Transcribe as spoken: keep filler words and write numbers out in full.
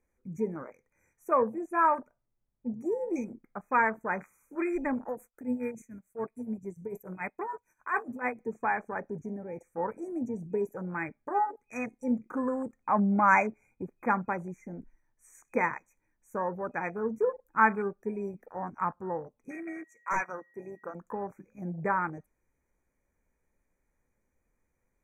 generate. So without giving a Firefly freedom of creation for images based on my prompt, I would like the Firefly to generate four images based on my prompt and include uh, my composition sketch. So what I will do, I will click on upload image, I will click on copy and done it.